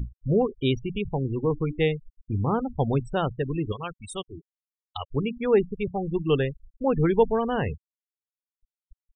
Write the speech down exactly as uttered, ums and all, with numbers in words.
মোৰ এ চি টি সংযোগৰ সৈতে ইমান সমস্যা আছে বুলি জনাৰ পিছতো আপুনি কিয় এ চি টি সংযোগ ল'লে মই ধৰিব পৰা নাই।